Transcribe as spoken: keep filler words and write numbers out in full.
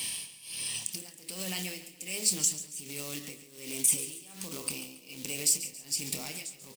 Durante todo el año veintitrés no se recibió el pedido de lencería, por lo que en breve se quedarán sin toallas y ropa